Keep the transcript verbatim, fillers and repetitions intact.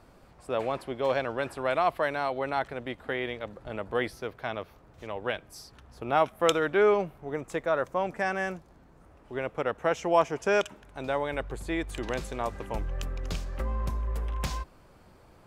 so that once we go ahead and rinse it right off right now, we're not going to be creating a, an abrasive kind of, you know, rinse. So now, further ado, we're going to take out our foam cannon. We're going to put our pressure washer tip, and then we're going to proceed to rinsing out the foam.